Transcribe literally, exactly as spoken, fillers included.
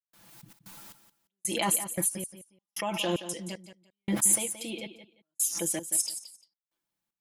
sie erstmals neben Rogers in der Safety It besetzt.